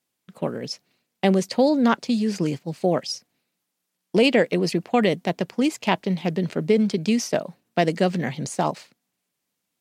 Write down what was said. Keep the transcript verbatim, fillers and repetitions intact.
quarters and was told not to use lethal force. Later, it was reported that the police captain had been forbidden to do so by the governor himself.